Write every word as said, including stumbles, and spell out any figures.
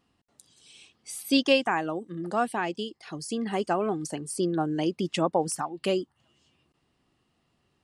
司機大佬唔該快啲，頭先喺九龍城善鄰里跌左部手機